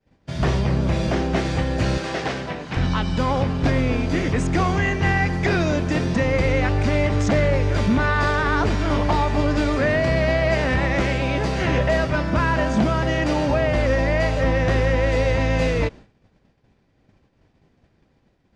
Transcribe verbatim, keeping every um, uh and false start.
I don't think it's going that good today. I can't take my off of the rain. Everybody's running away.